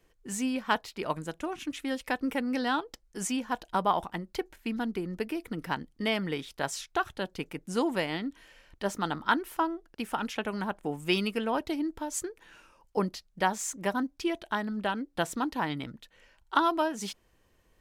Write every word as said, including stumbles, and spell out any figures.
Sie hat die organisatorischen Schwierigkeiten kennengelernt. Sie hat aber auch einen Tipp, wie man denen begegnen kann, nämlich das Starterticket so wählen, dass man am Anfang die Veranstaltungen hat, wo wenige Leute hinpassen, und das garantiert einem dann, dass man teilnimmt. Aber sich